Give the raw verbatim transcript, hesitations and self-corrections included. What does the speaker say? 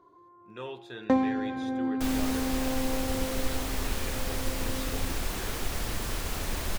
Knowlton married Stuart's daughter.